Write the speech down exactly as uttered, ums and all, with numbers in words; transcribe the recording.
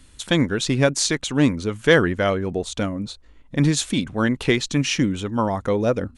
his fingers he had six rings of very valuable stones, and his feet were encased in shoes of Morocco leather.